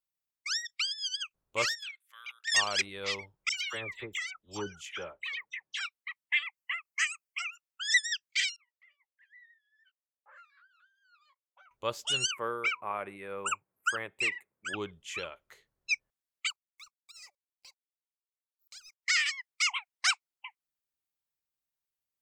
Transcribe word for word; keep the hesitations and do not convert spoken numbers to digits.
Bustin' Fur Audio, Frantic Woodchuck. Bustin' Fur Audio, Frantic Woodchuck.